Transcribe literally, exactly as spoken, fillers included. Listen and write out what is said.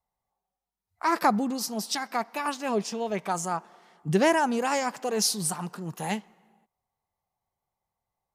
Aká budúcnosť čaká každého človeka za dverami raja, ktoré sú zamknuté?